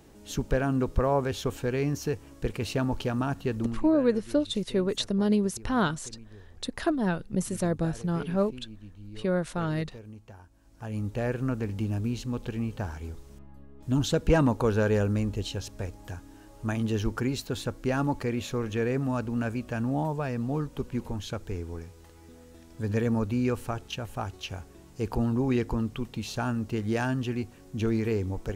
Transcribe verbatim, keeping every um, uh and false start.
superando prove e sofferenze perché siamo chiamati ad un Poor were the filter through which the money was passed, to come out, Missus Arbuthnot hoped, purified. All'interno del dinamismo trinitario. Non sappiamo cosa realmente ci aspetta, ma in Gesù Cristo sappiamo che risorgeremo ad una vita nuova e molto più consapevole. Vedremo Dio faccia a faccia e con Lui e con tutti i santi e gli angeli gioiremo perché